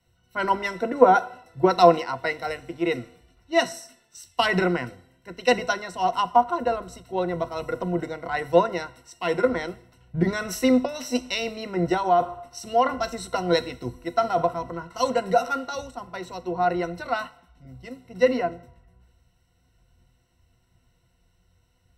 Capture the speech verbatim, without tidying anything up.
Venom yang kedua, gue tahu nih apa yang kalian pikirin. Yes, Spider-Man. Ketika ditanya soal apakah dalam sequelnya bakal bertemu dengan rivalnya, Spider-Man, dengan simple si Amy menjawab, semua orang pasti suka ngeliat itu. Kita nggak bakal pernah tahu dan nggak akan tahu sampai suatu hari yang cerah, mungkin kejadian.